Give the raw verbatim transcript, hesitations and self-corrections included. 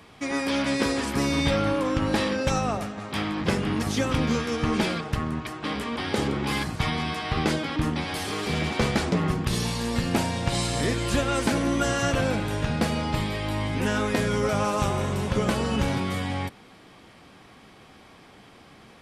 It is the only law in the jungle. It doesn't matter, now you're all grown up.